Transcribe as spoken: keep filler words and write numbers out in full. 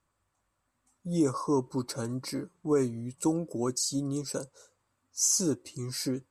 叶赫部城址位于中国吉林省四平市